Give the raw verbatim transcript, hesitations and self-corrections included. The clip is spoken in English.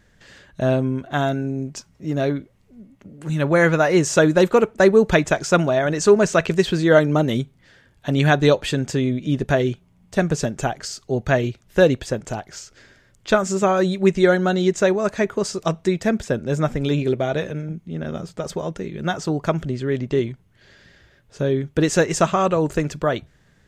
um, and you know, you know wherever that is. So they've got to, they will pay tax somewhere, and it's almost like if this was your own money, and you had the option to either pay ten percent tax or pay thirty percent tax. Chances are, with your own money, you'd say, "Well, okay, of course, I'll do ten percent. There's nothing legal about it, and you know that's that's what I'll do." And that's all companies really do. So, but it's a it's a hard old thing to break.